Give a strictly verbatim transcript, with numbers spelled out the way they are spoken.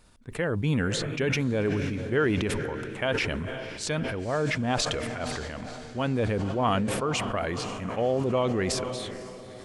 The carabiners, judging that it would be very difficult to catch him, sent a large mastiff after him, one that had won first prize in all the dog races.